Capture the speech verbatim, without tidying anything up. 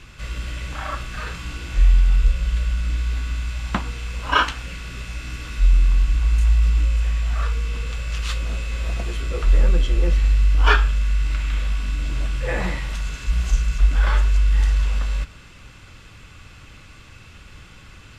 Just without damaging it.